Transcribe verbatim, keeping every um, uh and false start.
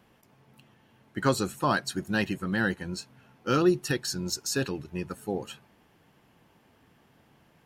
Because of fights with Native Americans, early Texans settled near the fort.